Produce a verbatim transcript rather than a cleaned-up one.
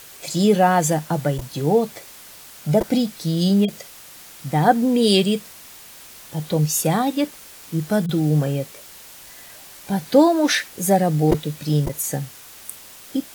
три раза обойдет, да прикинет, да обмерит, потом сядет и подумает. Потом уж за работу примется.